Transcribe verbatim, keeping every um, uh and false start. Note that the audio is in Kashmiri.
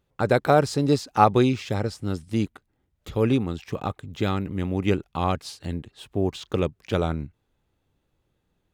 اداکار سٕنٛدِس آبٲیی شہرس نزدیٖک تھیولی منٛز چھُ اکھ جان memorial arts and sports club چلان۔